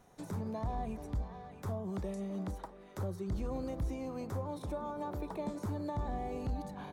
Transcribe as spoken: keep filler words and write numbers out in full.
Tonight, hold hands, cause in unity we grow strong, Africans unite.